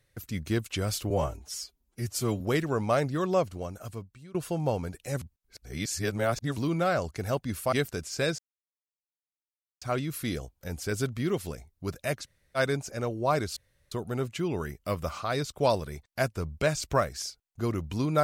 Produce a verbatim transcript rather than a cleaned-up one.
If you give just once, it's a way to remind your loved one of a beautiful moment every day. Blue Nile can help you find a gift that says how you feel and says it beautifully with expert guidance and a wide assortment of jewelry of the highest quality at the best price. Go to Blue Nile.